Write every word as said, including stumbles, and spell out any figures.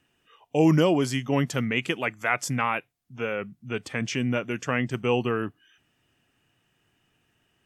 oh no, is he going to make it? Like, that's not the the tension that they're trying to build, or